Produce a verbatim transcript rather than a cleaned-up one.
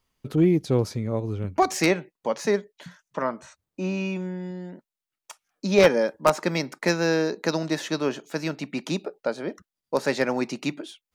gratuitos ou assim, algo do género. Pode ser, pode ser. Pronto. E, e era, basicamente, cada, cada um desses jogadores fazia um tipo de equipa, estás a ver? Ou seja, eram oito equipas.